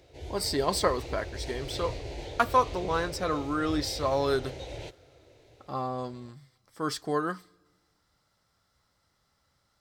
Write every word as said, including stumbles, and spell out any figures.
Let's see, I'll start with Packers game. So, I thought the Lions had a really solid um, first quarter.